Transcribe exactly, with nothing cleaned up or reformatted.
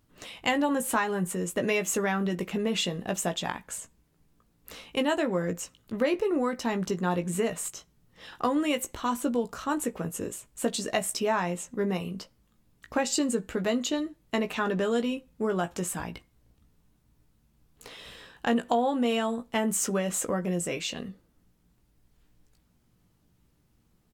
and on the silences that may have surrounded the commission of such acts. In other words, rape in wartime did not exist. Only its possible consequences, such as S T Is, remained. Questions of prevention and accountability were left aside. An all-male and Swiss organization.